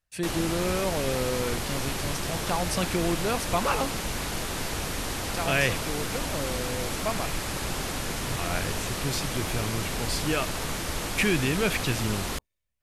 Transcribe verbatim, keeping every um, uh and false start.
Fait de l'heure, euh, quinze et quinze, trente, quarante-cinq euros de l'heure, c'est pas mal hein. quarante-cinq ouais. euros de l'heure, euh, c'est pas mal. Ouais, c'est possible de faire mieux, je pense. Il y a que des meufs quasiment.